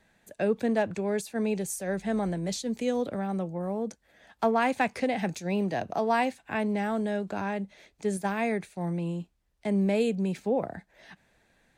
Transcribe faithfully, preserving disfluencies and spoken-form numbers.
It's opened up doors for me to serve him on the mission field around the world. A life I couldn't have dreamed of. A life I now know God desired for me and made me for.